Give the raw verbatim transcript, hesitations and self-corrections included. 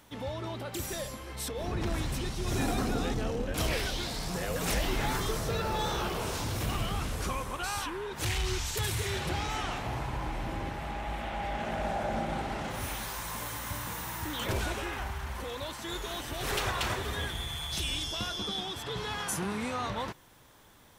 ボールを託して勝利の一撃を狙うか。これが俺のネオセイヤーシュートだ。ここだ。シュートを打ち返していった。見事だ。このシュートを勝負が当たるのでキーパーごと押し込んだ。次はもっ